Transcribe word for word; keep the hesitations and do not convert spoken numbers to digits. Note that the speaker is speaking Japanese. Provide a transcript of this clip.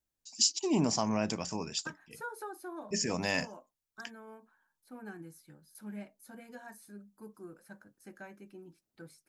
七人の侍とかそうでしたっあ、け？そうそうそう、ですよね。そう。あの、そうなんですよ。それ、それがすっごくさか世界的にヒットし